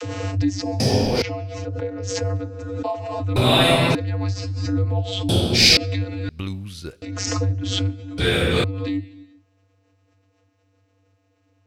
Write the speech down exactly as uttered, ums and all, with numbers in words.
Des sons qui s'appelle Servant of the Mind. Eh bien voici le morceau Shotgun Blues, extrait de ce